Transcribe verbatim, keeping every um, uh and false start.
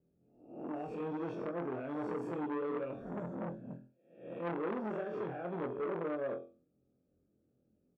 Los Angeles Chargers. I almost said San Diego. And Rams is actually having a bit of a